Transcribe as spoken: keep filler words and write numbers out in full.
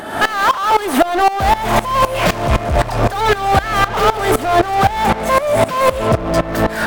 I always run away. Don't know why I always run away.